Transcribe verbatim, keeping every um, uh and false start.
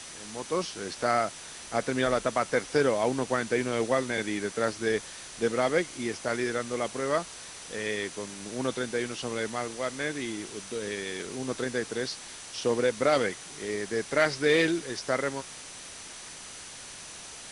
en motos. Está, ha terminado la etapa tercero a uno cuarenta y uno de Wallner y detrás de, de Brabec, y está liderando la prueba eh, con uno treinta y uno sobre Mark Wallner y eh, uno treinta y tres sobre Brabec. Eh, detrás de él está remontando